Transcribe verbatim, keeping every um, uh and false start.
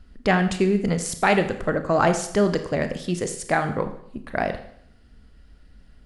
down too, then in spite of the protocol, I still declare that he's a scoundrel, he cried.